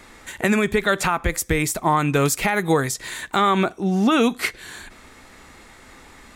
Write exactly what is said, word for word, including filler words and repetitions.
And then we pick our topics based on those categories. Um, Luke...